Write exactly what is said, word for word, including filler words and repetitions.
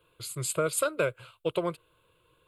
istersen de otomatik